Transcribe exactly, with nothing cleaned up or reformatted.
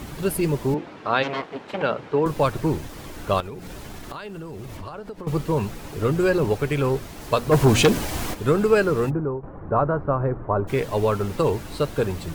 చిత్రసీమకు ఆయన ఇచ్చిన తోడ్పాటుకు గాను ఆయనను భారత ప్రభుత్వం రెండు వేల ఒకటిలో పద్మభూషణ్, రెండు వేల రెండులో దాదాసాహెబ్ ఫాల్కే అవార్డులతో సత్కరించింది.